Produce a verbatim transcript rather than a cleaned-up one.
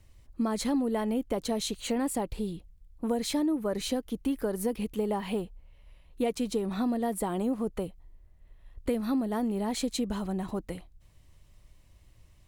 माझ्या मुलाने त्याच्या शिक्षणासाठी वर्षानुवर्षं किती कर्ज घेतलेलं आहे याची जेव्हा मला जाणीव होते तेव्हा मला निराशेची भावना होते.